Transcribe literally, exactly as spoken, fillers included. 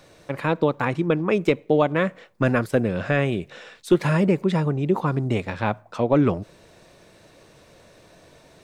การฆ่าตัวตายที่มันไม่เจ็บปวดนะมานำเสนอให้สุดท้ายเด็กผู้ชายคนนี้ด้วยความเป็นเด็กอะครับเขาก็หลง